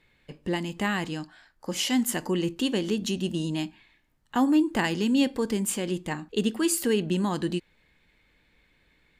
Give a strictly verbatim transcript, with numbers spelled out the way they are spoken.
planetario, coscienza collettiva e leggi divine, aumentai le mie potenzialità e di questo ebbi modo di